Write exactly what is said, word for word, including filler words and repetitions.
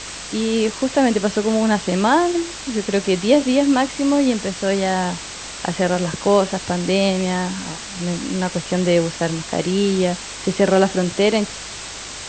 Y justamente pasó como una semana, yo creo que diez días máximo y empezó ya a cerrar las cosas, pandemia, a- una una cuestión de usar mascarilla, se cerró la frontera.